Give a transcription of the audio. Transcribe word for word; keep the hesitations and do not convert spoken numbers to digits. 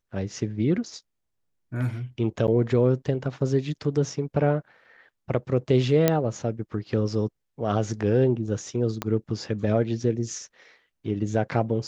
a esse vírus. Aham. Então o Joel tenta fazer de tudo assim para para proteger ela, sabe? Porque os, out- as gangues, assim, os grupos rebeldes, eles, eles acabam